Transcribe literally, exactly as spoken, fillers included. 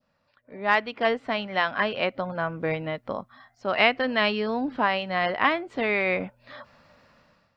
Radical sign lang ay etong number na to. So, eto na yung final answer.